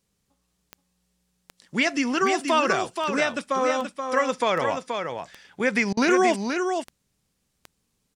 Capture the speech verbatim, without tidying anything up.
We have the literal have the photo. Literal photo. Do we have the photo? We have the photo? Throw the photo Throw up. the photo up. We have the literal, have the literal